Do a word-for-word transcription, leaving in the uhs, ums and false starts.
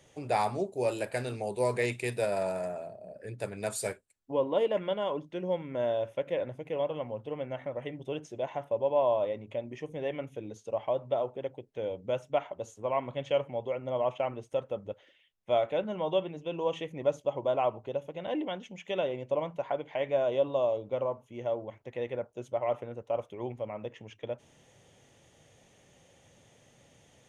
دعموك ولا كان الموضوع جاي كده انت من نفسك؟ والله لما انا قلت لهم آه، فاكر انا فاكر مره لما قلت لهم ان احنا رايحين بطوله سباحه، فبابا يعني كان بيشوفني دايما في الاستراحات بقى وكده كنت بسبح، بس طبعا ما كانش يعرف موضوع ان انا ما بعرفش اعمل ستارت اب ده. فكان الموضوع بالنسبه له هو شايفني بسبح وبلعب وكده، فكان قال لي ما عنديش مشكله، يعني طالما انت حابب حاجه يلا جرب فيها، وانت كده كده بتسبح وعارف ان انت بتعرف تعوم فما عندكش مشكله.